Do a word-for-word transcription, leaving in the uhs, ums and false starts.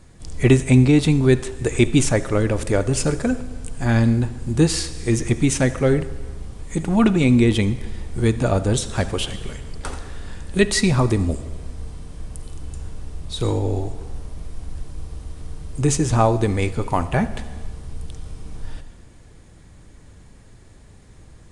It is engaging with the epicycloid of the other circle, and this is epicycloid. It would be engaging with the other's hypocycloid. Let's see how they move. So this is how they make a contact.